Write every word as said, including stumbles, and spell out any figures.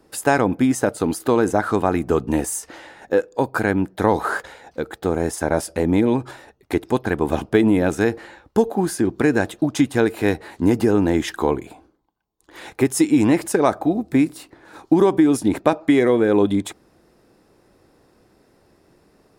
v starom písacom stole zachovali dodnes. Okrem troch, ktoré sa raz Emil, keď potreboval peniaze, pokúsil predať učiteľke nedeľnej školy. Keď si ich nechcela kúpiť, urobil z nich papierové lodičky.